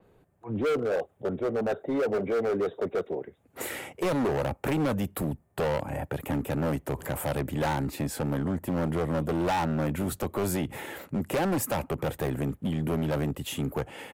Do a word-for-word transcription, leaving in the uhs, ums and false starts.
Buongiorno, buongiorno Mattia, buongiorno agli ascoltatori. E allora, prima di tutto, eh, perché anche a noi tocca fare bilanci, insomma, è l'ultimo giorno dell'anno, è giusto così. Che anno è stato per te il, venti, il duemilaventicinque?